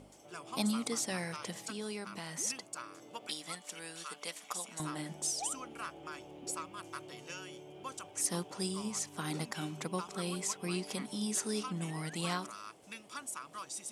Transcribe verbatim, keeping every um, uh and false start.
and you deserve to feel your best even through the difficult moments. So please find a comfortable place where you can easily ignore the outside